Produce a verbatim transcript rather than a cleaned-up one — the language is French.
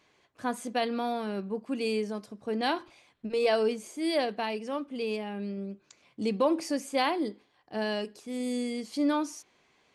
Principalement, heu, beaucoup les entrepreneurs, mais il y a aussi, heu, par exemple les, hem, les banques sociales, heu, qui financent